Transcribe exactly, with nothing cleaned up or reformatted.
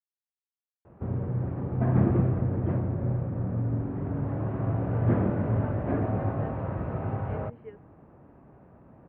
Esses dias